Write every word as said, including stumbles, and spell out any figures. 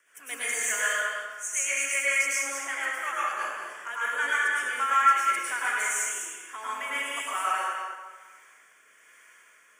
Minister, say there is no health problem. I would like to invite you to come and see how many of our